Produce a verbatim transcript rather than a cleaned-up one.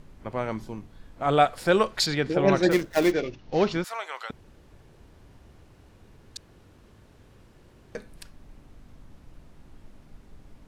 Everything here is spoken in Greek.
Να πάνε να γαμηθούν. Αλλά θέλω, ξέρεις γιατί θέλω να ξέρω. Όχι, δεν θέλω να γίνω καλύτερο.